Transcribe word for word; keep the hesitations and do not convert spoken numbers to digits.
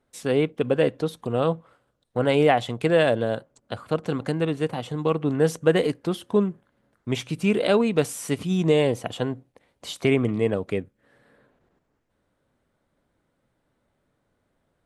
فهي بت- بدأت تسكن اهو. وانا ايه عشان كده انا اخترت المكان ده بالذات، عشان برضو الناس بدأت تسكن. مش كتير قوي بس في ناس عشان تشتري مننا وكده.